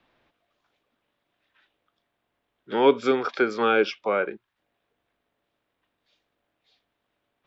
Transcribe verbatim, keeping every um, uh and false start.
ну вот дзынь ты знаешь парень